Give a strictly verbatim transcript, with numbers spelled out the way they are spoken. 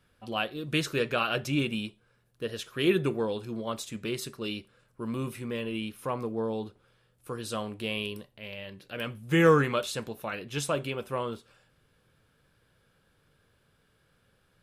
like basically a god, a deity that has created the world, who wants to basically remove humanity from the world for his own gain. And I mean, I'm very much simplifying it, just like Game of Thrones.